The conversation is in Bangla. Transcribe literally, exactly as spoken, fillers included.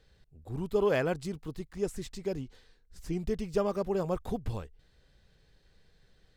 গুরুতর অ্যালার্জির প্রতিক্রিয়া সৃষ্টিকারী সিন্থেটিক জামাকাপড়ে আমার খুব ভয়।